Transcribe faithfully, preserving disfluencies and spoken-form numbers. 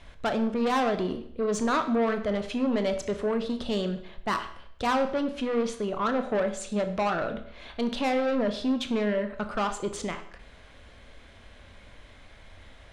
But in reality, it was not more than a few minutes before he came back, galloping furiously on a horse he had borrowed, and carrying a huge mirror across its neck.